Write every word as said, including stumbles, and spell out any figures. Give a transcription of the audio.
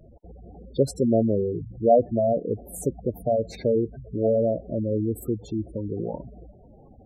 Just a memory. Right now it signifies shape, water, and a refugee from the war.